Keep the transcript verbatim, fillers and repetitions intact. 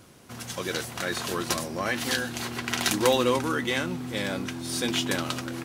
I'll get a nice horizontal line here. You roll it over again and cinch down on it.